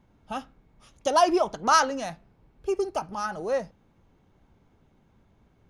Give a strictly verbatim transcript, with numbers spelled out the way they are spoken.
ฮะจะไล่พี่ออกจากบ้านหรือไงพี่เพิ่งกลับมาหนูเว้ย